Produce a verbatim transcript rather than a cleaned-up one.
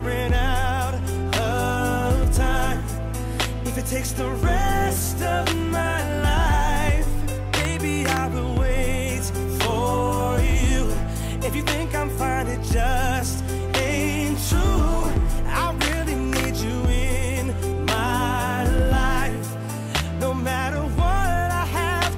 ran out of time. If it takes the rest of my life, baby, I will wait for you. If you think I'm fine, it just ain't true. I really need you in my life. No matter what I have